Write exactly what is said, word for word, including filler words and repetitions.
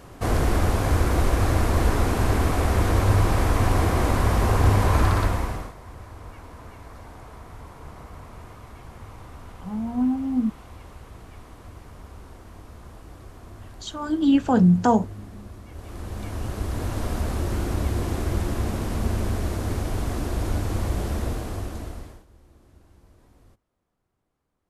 อ๋อช่วงนี้ฝนตก